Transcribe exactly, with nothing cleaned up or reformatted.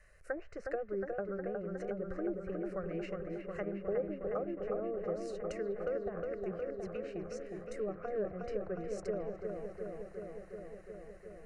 Fresh discoveries of remains in the Pliocene Formation had emboldened other geologists to refer back the human species to a higher antiquity still.